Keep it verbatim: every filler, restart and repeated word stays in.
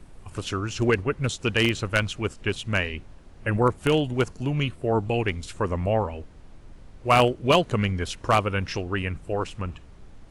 Officers who had witnessed the day's events with dismay, and were filled with gloomy forebodings for the morrow. While welcoming this providential reinforcement,